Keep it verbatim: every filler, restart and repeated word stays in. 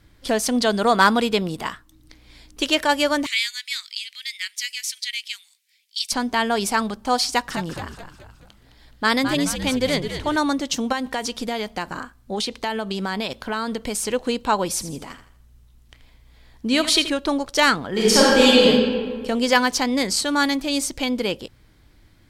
결승전으로 마무리됩니다. 티켓 가격은 다양하며 일부는 남자 결승전의 경우 이천 달러 이상부터 시작합니다. 많은 테니스 팬들은 토너먼트 중반까지 기다렸다가 오십 달러 미만의 그라운드 패스를 구입하고 있습니다. 뉴욕시 교통국장 리처드 데일은 경기장을 찾는 수많은 테니스 팬들에게